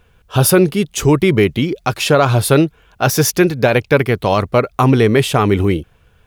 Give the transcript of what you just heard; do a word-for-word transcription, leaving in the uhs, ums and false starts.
حسن کی چھوٹی بیٹی اکشرا حسن اسسٹنٹ ڈائریکٹر کے طور پر عملے میں شامل ہوئیں۔